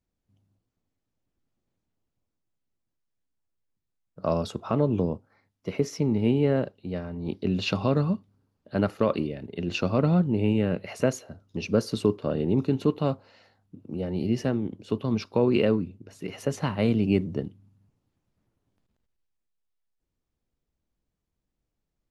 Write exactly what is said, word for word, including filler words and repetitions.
آه، سبحان الله، تحسّي إن هي يعني اللي شهرها أنا في رأيي يعني، اللي شهرها إن هي إحساسها مش بس صوتها، يعني يمكن صوتها يعني إليسا م صوتها مش قوي أوي، بس إحساسها عالي جدًا.